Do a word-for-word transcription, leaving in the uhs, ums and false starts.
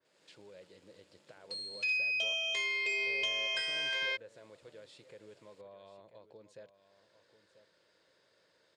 Egy, egy, egy távoli országba. Azt már nem is kérdezem, hogy hogyan sikerült maga a, a koncert.